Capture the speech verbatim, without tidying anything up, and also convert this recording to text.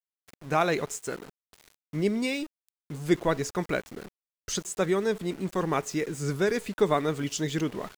dalej od sceny. Niemniej wykład jest kompletny. Przedstawione w nim informacje zweryfikowane w licznych źródłach.